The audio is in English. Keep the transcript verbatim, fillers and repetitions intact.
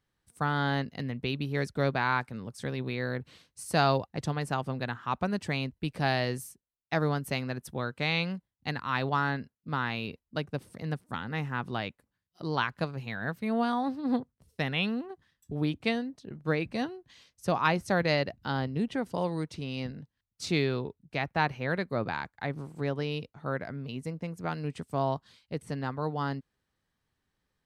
front, and then baby hairs grow back and it looks really weird. So I told myself I'm going to hop on the train because everyone's saying that it's working. And I want my, like the in the front, I have like lack of hair, if you will, thinning, weakened, breaking. So I started a Nutrafol routine to get that hair to grow back. I've really heard amazing things about Nutrafol. It's the number one